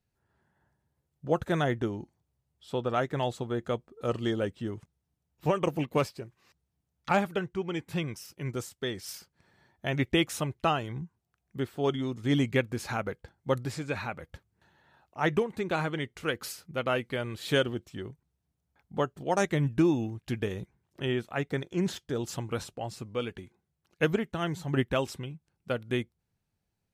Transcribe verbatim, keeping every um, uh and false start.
What can I do so that I can also wake up early like you? Wonderful question. I have done too many things in this space, and it takes some time before you really get this habit. But this is a habit. I don't think I have any tricks that I can share with you. But what I can do today is I can instill some responsibility. Every time somebody tells me that they